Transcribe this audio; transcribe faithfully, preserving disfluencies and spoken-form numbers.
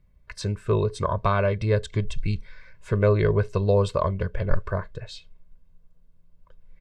It's in full. It's not a bad idea. It's good to be familiar with the laws that underpin our practice.